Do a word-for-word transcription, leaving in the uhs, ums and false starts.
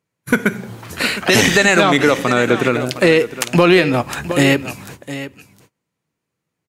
Tienes que tener no. un micrófono del otro lado. Eh, volviendo. Eh, eh,